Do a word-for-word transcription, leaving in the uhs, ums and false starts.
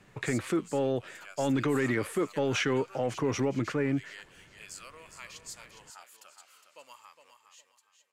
Talking football on the Go Radio Football Show. Of course, Rob McLean.